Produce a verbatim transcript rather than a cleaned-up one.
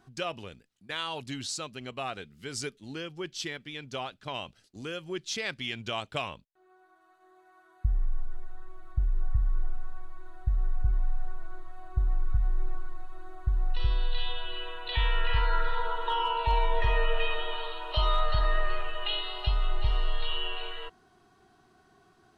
Dublin. Now do something about it. Visit live with champion dot com. live with champion dot com.